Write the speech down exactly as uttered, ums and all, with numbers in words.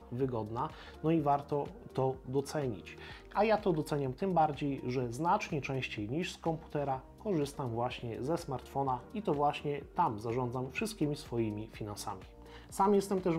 wygodna, no i warto to docenić. A ja to doceniam tym bardziej, że znacznie częściej niż z komputera korzystam właśnie ze smartfona i to właśnie tam zarządzam wszystkimi swoimi finansami. Sam jestem też